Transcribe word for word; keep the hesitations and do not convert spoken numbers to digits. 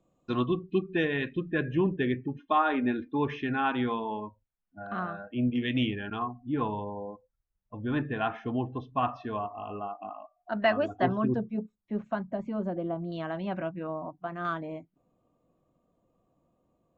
Sono tut- tutte, tutte aggiunte che tu fai nel tuo scenario Ah, eh, in divenire, no? Io ovviamente lascio molto spazio a- alla, a- vabbè, alla questa è molto costruzione. più, più fantasiosa della mia, la mia è proprio banale.